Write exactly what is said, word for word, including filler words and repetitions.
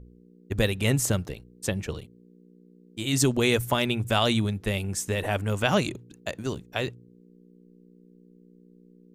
to bet against something, essentially, is a way of finding value in things that have no value. I, I,